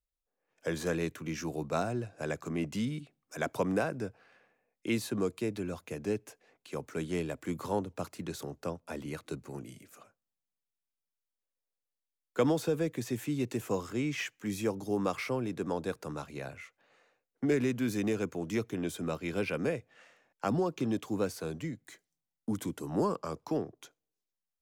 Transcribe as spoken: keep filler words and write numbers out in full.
Elles allaient tous les jours au bal, à la comédie, à la promenade, et se moquaient de leur cadette qui employait la plus grande partie de son temps à lire de bons livres. Comme on savait que ces filles étaient fort riches, plusieurs gros marchands les demandèrent en mariage. Mais les deux aînés répondirent qu'ils ne se marieraient jamais, à moins qu'ils ne trouvassent un duc, ou tout au moins un comte.